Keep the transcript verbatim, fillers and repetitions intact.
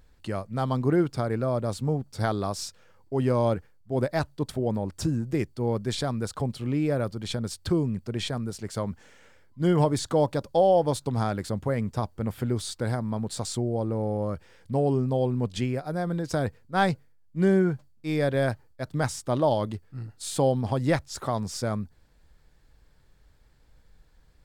Ja, när man går ut här i lördags mot Hellas och gör både ett och två noll tidigt och det kändes kontrollerat och det kändes tungt och det kändes liksom, nu har vi skakat av oss de här liksom poängtappen och förluster hemma mot Sassuolo och noll noll mot G. Nej, men det är så här, nej, nu är det ett mästarlag mm. som har getts chansen